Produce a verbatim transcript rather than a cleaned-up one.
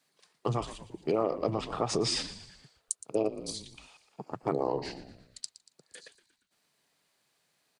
einfach, ja, einfach krass ist. Äh, keine Ahnung.